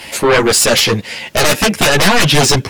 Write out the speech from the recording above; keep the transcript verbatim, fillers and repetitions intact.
for a recession. And I think the analogy is important